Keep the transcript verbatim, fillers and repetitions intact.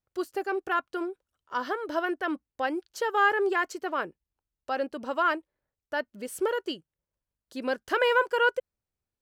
पुस्तकं प्राप्तुम् अहं भवन्तं पञ्चवारं याचितवान्, परन्तु भवान् तत् विस्मरति। किमर्थम् एवं करोति?